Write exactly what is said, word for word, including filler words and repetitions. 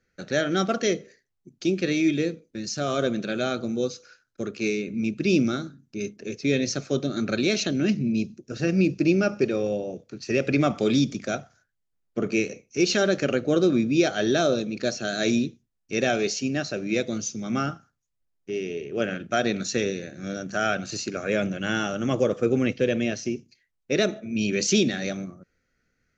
Claro, no, aparte, qué increíble, pensaba ahora mientras hablaba con vos, porque mi prima, que est- estoy en esa foto, en realidad ella no es mi, o sea, es mi prima, pero sería prima política, porque ella ahora que recuerdo vivía al lado de mi casa ahí, era vecina, o sea, vivía con su mamá. Eh, bueno, el padre, no sé, no, estaba- no sé si los había abandonado, no me acuerdo, fue como una historia media así. Era mi vecina, digamos.